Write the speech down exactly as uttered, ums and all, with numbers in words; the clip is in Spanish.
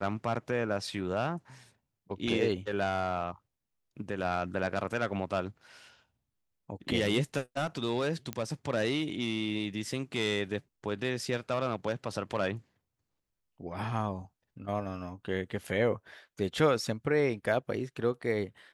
gran parte de la ciudad Ok, y de la, de la, de la carretera como tal. ok. Y ahí está, tú lo ves, tú pasas por ahí y dicen que después de cierta hora no puedes pasar por ahí. Wow. No, no, no, qué, qué feo. De hecho, siempre en cada país creo que